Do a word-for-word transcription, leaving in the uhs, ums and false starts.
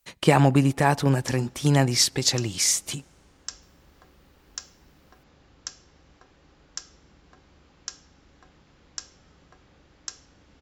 che ha mobilitato una trentina di specialisti.